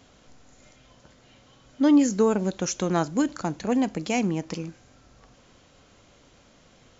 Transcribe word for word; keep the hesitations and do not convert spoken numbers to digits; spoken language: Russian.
но не здорово то что у нас будет контрольная по геометрии